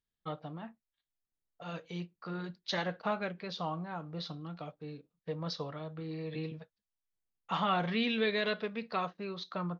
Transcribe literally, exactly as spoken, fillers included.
था मैं। अ, एक चरखा करके सॉन्ग है, आप भी सुनना, काफी फेमस हो रहा है अभी रील। हाँ, रील वगैरह पे भी काफी उसका